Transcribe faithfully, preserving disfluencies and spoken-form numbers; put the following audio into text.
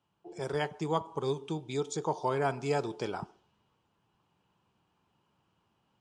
Erreaktiboak produktu bihurtzeko joera handia dutela.